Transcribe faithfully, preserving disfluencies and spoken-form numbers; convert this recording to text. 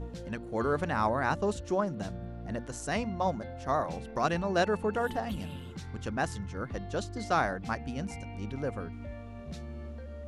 In a quarter of an hour, Athos joined them, and at the same moment Charles brought in a letter for D'Artagnan, which a messenger had just desired might be instantly delivered.